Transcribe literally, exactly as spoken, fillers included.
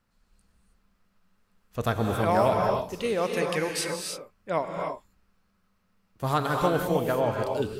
För att han kommer få ja, garage. Det är det jag tänker också. Ja. För han, han kommer få garaget ut.